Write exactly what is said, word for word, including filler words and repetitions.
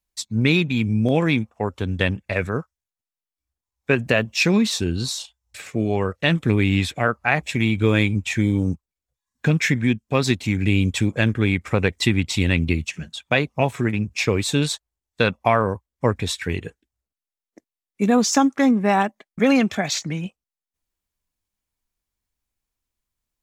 is maybe more important than ever, but that choices for employees are actually going to contribute positively into employee productivity and engagement by offering choices that are orchestrated. You know, something that really impressed me